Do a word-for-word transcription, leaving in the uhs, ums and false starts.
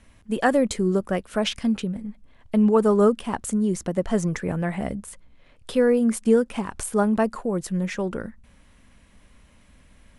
The other two looked like fresh countrymen, and wore the low caps in use by the peasantry on their heads, carrying steel caps slung by cords from their shoulder.